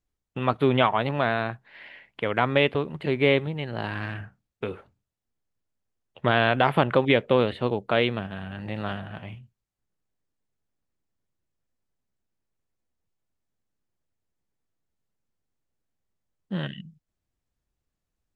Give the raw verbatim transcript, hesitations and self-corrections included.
Mặc dù nhỏ nhưng mà kiểu đam mê tôi cũng chơi game ấy nên là ừ. Mà đa phần công việc tôi ở sâu cổ cây mà nên là ấy. Ừ.